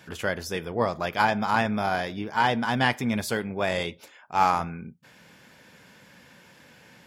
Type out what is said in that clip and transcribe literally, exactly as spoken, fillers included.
to try to save the world. Like I'm, I'm, uh, you, I'm, I'm acting in a certain way. Um,